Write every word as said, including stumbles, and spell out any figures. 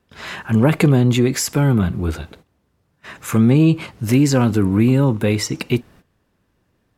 and recommend you experiment with it. For me, these are the real basic